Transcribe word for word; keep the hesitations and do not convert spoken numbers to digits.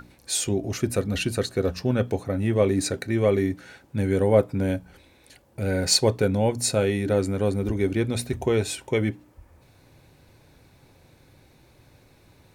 su u švicar, na švicarske račune pohranjivali i sakrivali nevjerovatne e, svote novca i razne razne druge vrijednosti koje, koje bi